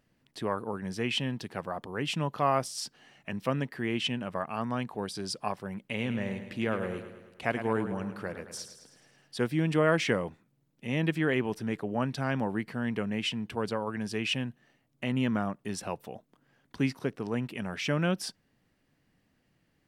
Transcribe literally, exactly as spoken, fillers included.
to our organization to cover operational costs and fund the creation of our online courses offering A M A P R A Category one credits. So if you enjoy our show, and if you're able to make a one-time or recurring donation towards our organization, any amount is helpful. Please click the link in our show notes.